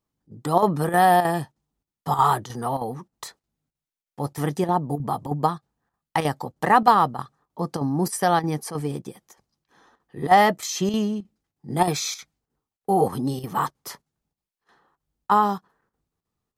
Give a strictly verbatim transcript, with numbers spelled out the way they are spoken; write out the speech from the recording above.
Dobré pádnout, potvrdila Buba Buba a jako prabába o tom musela něco vědět. Lepší než uhnívat. A